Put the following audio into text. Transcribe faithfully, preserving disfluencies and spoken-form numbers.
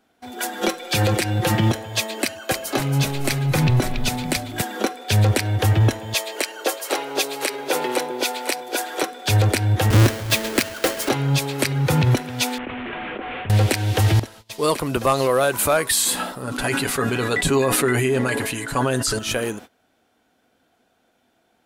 Welcome to Bungalow Road, folks. I'll take you for a bit of a tour through here, make a few comments and show you the